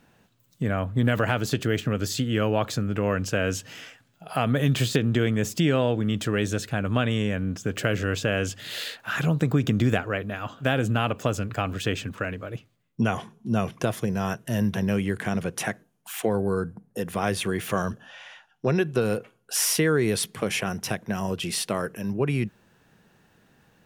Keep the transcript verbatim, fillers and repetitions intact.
You know, you never have a situation where the C E O walks in the door and says, I'm interested in doing this deal. We need to raise this kind of money. And the treasurer says, I don't think we can do that right now. That is not a pleasant conversation for anybody. No, no, definitely not. And I know you're kind of a tech-forward advisory firm. When did the serious push on technology start? And what do you